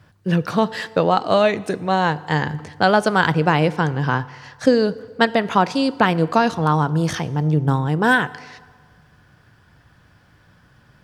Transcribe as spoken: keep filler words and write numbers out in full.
แล้วก็แบบว่าเอ้ยเจ็บมากอ่าแล้วเราจะมาอธิบายให้ฟังนะคะคือมันเป็นเพราะที่ปลายนิ้วก้อยของเราอ่ะมีไขมันอยู่น้อยมาก